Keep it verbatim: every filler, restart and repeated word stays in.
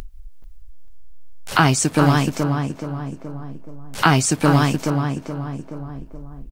Isoprolite. Isoprolite. Isoprolite.